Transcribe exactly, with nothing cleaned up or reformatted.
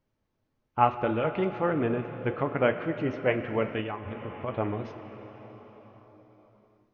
After lurking for a minute, the crocodile quickly sprang toward the young hippopotamus.